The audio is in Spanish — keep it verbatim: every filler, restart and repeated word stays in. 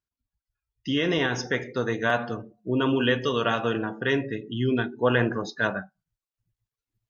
Tiene aspecto de gato, un amuleto dorado en la frente y una cola enroscada.